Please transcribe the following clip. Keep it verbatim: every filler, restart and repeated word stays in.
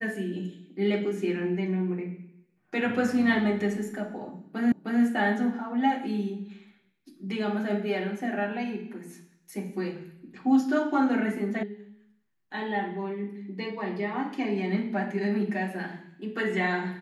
así le pusieron de nombre. Pero pues finalmente se escapó. Pues, pues estaba en su jaula y, digamos, enviaron cerrarla y pues se fue. Justo cuando recién salió al árbol de guayaba que había en el patio de mi casa. Y pues ya